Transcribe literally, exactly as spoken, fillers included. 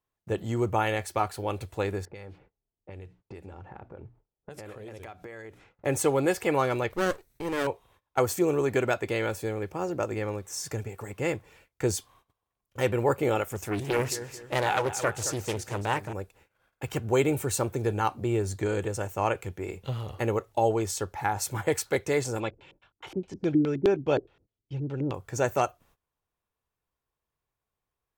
that you would buy an Xbox One to play this game, and it did not happen. That's and crazy. It, and it got buried. And so when this came along, I'm like, well, you know, I was feeling really good about the game. I was feeling really positive about the game. I'm like, this is going to be a great game. Because I had been working on it for three years, and I would start to see things come back. I'm like, I kept waiting for something to not be as good as I thought it could be. Uh-huh. And it would always surpass my expectations. I'm like, I think it's going to be really good, but you never know. Because I thought,